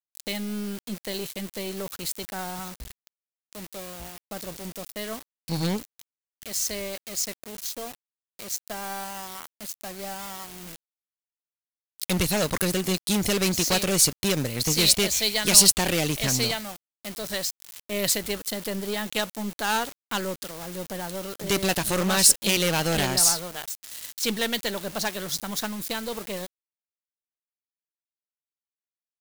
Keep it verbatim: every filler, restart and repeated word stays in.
en inteligente y logística cuatro punto cero. Uh-huh. Ese, ese curso está, está ya empezado, porque es del quince al veinticuatro sí. de septiembre, es decir, sí, este ya, ya no, se está realizando. Ese ya no. Entonces, eh, se, se tendrían que apuntar al otro, al de operador de, de plataformas de elevadoras. elevadoras. Simplemente lo que pasa es que los estamos anunciando porque